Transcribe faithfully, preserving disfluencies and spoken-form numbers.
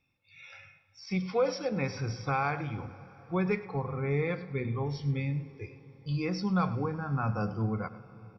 Si fuese necesario, puede correr velozmente y es una buena nadadora.